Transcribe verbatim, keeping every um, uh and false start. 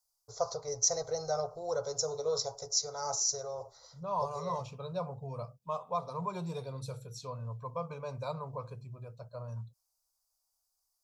il fatto che se ne prendano cura, pensavo che loro si affezionassero No, o no, no, che... ci prendiamo cura. Ma guarda, non voglio dire che non si affezionino, probabilmente hanno un qualche tipo di attaccamento.